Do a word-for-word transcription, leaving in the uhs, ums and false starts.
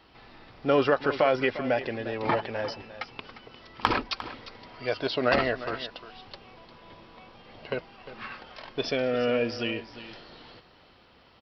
Nose ruck for Fosgate for Meccan today, we're recognizing. We got this one right here first. This uh, is the